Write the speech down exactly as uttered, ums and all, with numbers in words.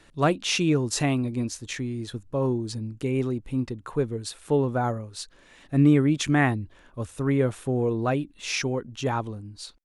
Light shields hang against the trees with bows and gaily painted quivers full of arrows, and near each man are three or four light, short javelins.